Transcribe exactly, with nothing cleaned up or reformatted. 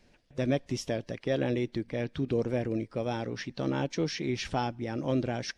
de megtiszteltek jelenlétükkel Tudor Veronika városi tanácsos és Fábián András